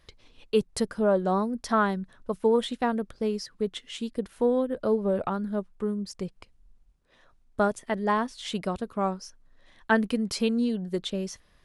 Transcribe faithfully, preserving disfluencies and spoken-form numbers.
It took her a long time before she found a place which she could ford over on her broomstick. But at last she got across, and continued the chase